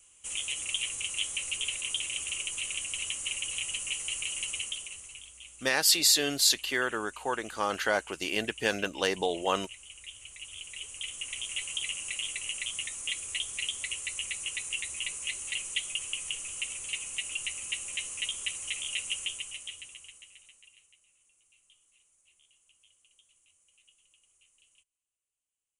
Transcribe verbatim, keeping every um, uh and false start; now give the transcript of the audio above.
Massey soon secured a recording contract with the independent label One.